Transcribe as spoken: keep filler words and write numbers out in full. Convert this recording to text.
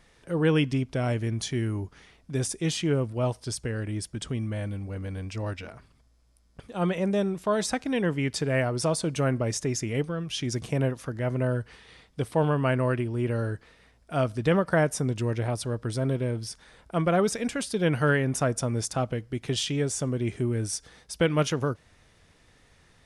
a really deep dive into this issue of wealth disparities between men and women in Georgia. Um, and then for our second interview today, I was also joined by Stacey Abrams. She's a candidate for governor, the former minority leader of the Democrats in the Georgia House of Representatives. Um, but I was interested in her insights on this topic because she is somebody who has spent much of her